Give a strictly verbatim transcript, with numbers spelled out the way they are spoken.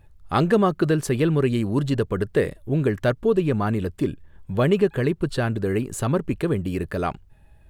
அங்கமாக்குதல் செயல்முறையை ஊர்ஜிதப்படுத்த உங்கள் தற்போதைய மாநிலத்தில் வணிக களைப்புச் சான்றிதழை சமர்ப்பிக்க வேண்டியிருக்கலாம்.